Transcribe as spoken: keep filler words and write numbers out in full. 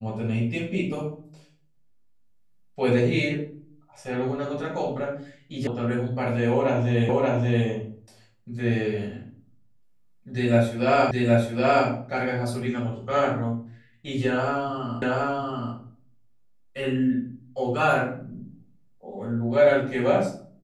como tenéis tiempito, puedes ir, hacer alguna que otra compra y ya tal vez un par de horas de horas de, de, de la ciudad, de la ciudad, cargas gasolina para tu carro y ya, ya el hogar o el lugar al que vas